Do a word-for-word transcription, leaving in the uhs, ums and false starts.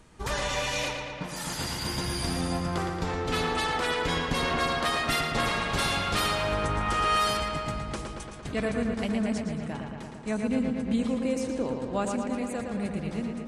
여러분 안녕하십니까? 여기는 미국의 수도 워싱턴에서 보내드리는